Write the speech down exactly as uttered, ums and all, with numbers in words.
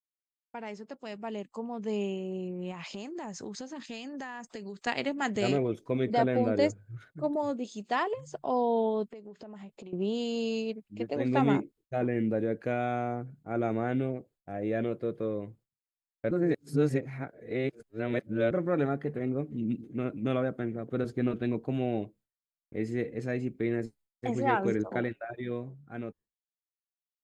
Para eso te puedes valer como de agendas. ¿Usas agendas? ¿Te gusta? ¿Eres más Ya me de, busco mi de apuntes calendario. como digitales o te gusta más escribir? ¿Qué Yo te tengo gusta más? mi calendario acá a la mano, ahí anoto todo. Pero sí, eso sí, ja, eh, el otro problema que tengo, y no, no lo había pensado, pero es que no tengo como ese, esa disciplina, ese Ese juicio de coger el hábito. calendario, anotar.